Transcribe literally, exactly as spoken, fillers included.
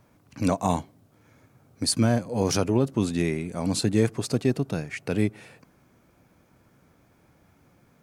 No a my jsme o řadu let později a ono se děje v podstatě totéž. Tady